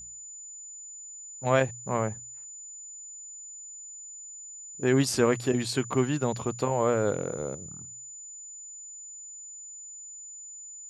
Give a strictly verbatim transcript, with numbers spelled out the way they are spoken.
Ouais, ouais, ouais. Et oui, c'est vrai qu'il y a eu ce Covid entre-temps. Ouais, euh,